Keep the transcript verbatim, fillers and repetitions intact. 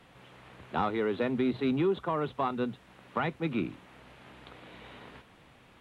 Now here is N B C News correspondent Frank McGee.